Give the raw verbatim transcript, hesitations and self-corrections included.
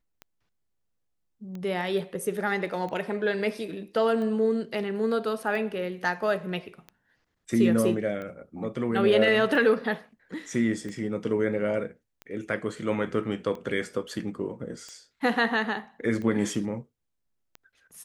De ahí específicamente, como por ejemplo en México, todo el mundo, en el mundo todos saben que el taco es de México, sí Sí, o no, sí. mira, no te lo voy a No viene de negar. otro lugar. Sí, sí, sí, no te lo voy a negar. El taco sí lo meto en mi top tres, top cinco. Es, es buenísimo.